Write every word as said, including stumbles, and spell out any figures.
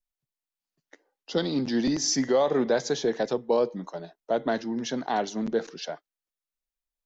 چون اینجوری سیگار رو دست شرکت‌ها باد میکنه، بعد مجبور میشن ارزون بفروشن.